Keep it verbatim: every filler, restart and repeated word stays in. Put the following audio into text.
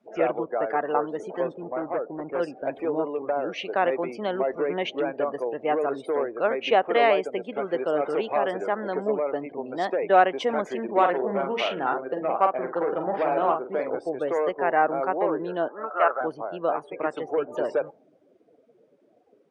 pierdut pe care l-am găsit în timpul documentării pentru Mortul Viu și care conține lucruri neștiute despre viața lui Stoker, și a treia este ghidul de călătorii, care înseamnă mult pentru mine, deoarece mă simt oarecum rușinat pentru faptul că strămoșul meu a scris o poveste care a aruncat o lumină nu chiar pozitivă asupra acestei țări.